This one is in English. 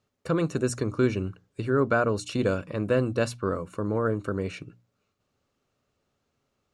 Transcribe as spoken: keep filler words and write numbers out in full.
Coming to this conclusion, the hero battles Cheetah and then Despero for more information.